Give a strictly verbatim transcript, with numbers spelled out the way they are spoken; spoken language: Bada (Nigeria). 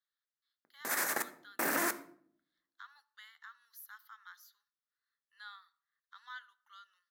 Ke amu motan amu kpe amu safa maso. Nah, amu aluklonu.